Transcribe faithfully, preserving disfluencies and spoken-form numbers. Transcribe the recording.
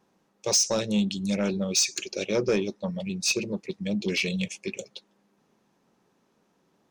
Послание Генерального секретаря дает нам ориентир на предмет движения вперед.